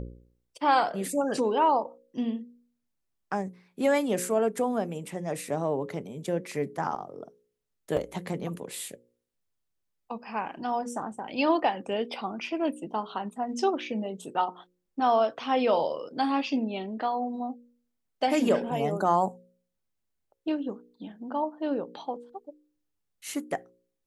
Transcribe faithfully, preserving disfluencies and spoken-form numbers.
它你说了，主要，嗯，嗯，因为你说了中文名称的时候，我肯定就知道了。对，它肯定不是。OK，那我想想，因为我感觉常吃的几道韩餐就是那几道。那我它有，那它是年糕吗？但是你它有说它有年糕。又有年糕，它又有泡菜。是的。